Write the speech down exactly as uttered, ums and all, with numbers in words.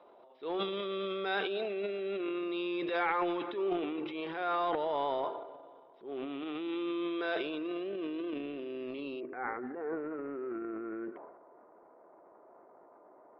ثم إني دعوتهم جهارا ثم إني أعلنت